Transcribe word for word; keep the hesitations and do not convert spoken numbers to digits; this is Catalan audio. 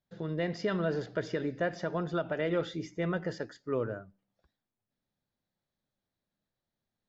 correspondència amb les especialitats segons l'aparell o sistema que s'explora.